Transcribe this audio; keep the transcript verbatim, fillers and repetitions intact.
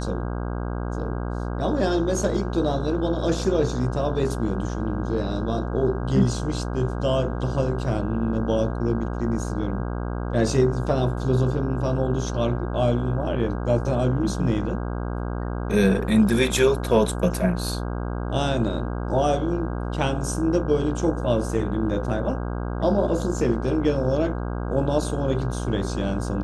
Tabii. Tabii. Ama yani mesela ilk dönemleri bana aşırı aşırı hitap etmiyor düşününce, yani ben o gelişmişti, daha daha kendine bağ kurabildiğini hissediyorum. Yani şey falan, filozofimin falan olduğu şarkı albüm var ya, zaten albüm ismi neydi? Ee, Individual Thought Patterns. Aynen. O albümün kendisinde böyle çok fazla sevdiğim detay var. Ama asıl sevdiklerim genel olarak ondan sonraki süreç yani sanırım.